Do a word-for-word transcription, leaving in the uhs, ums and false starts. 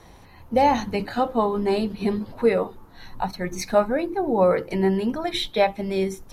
There the couple named him Quill, after discovering the word in an English-Japanese dictionary.